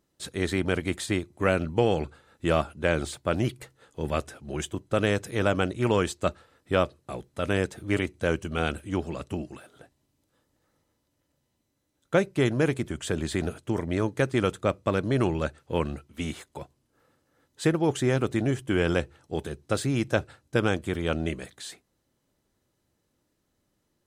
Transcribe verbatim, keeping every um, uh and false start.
Esimerkiksi Grand Ball ja Dance Panique ovat muistuttaneet elämän iloista ja auttaneet virittäytymään juhlatuulelle. Kaikkein merkityksellisin Turmion kätilöt-kappale minulle on Vihko. Sen vuoksi ehdotin yhtyeelle otetta siitä tämän kirjan nimeksi.